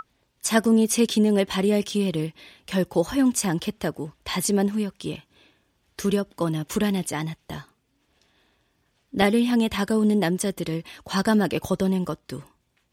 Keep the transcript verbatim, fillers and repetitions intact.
자궁이 제 기능을 발휘할 기회를 결코 허용치 않겠다고 다짐한 후였기에 두렵거나 불안하지 않았다. 나를 향해 다가오는 남자들을 과감하게 걷어낸 것도